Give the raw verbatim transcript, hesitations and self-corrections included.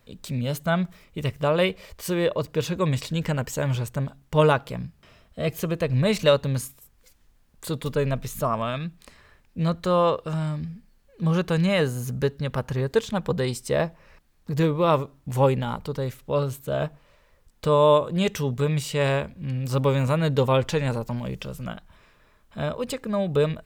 kim jestem i tak dalej, to sobie od pierwszego myślnika napisałem, że jestem Polakiem. Jak sobie tak myślę o tym, co tutaj napisałem, no to um, może to nie jest zbytnio patriotyczne podejście. Gdyby była wojna tutaj w Polsce, to nie czułbym się zobowiązany do walczenia za tą ojczyznę. Ucieknąłbym